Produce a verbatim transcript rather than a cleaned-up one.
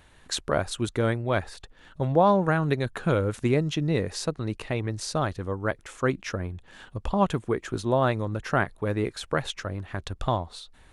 Express was going west, and while rounding a curve, the engineer suddenly came in sight of a wrecked freight train, a part of which was lying on the track where the express train had to pass.